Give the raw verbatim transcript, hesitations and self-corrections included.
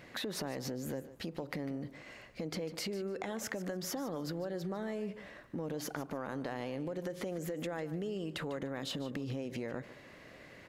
exercises that people can can take to ask of themselves, what is my modus operandi, and what are the things that drive me toward irrational behavior?